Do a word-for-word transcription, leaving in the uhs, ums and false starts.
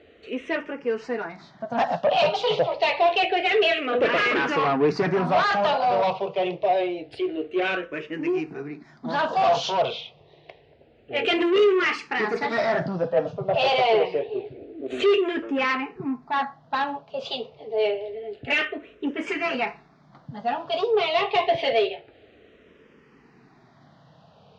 Isso serve para quê? Os cheirões? Para é, para transportar qualquer coisa mesmo. Isso é de usar para lá for carimpar e deslotear. Para a gente aqui fabricar. Os alforjes. É quando iam às praças. Era tudo até, mas para era filotear um bocado de pau, assim, de trapo, em passadeira. Mas era um bocadinho maior que a passadeira.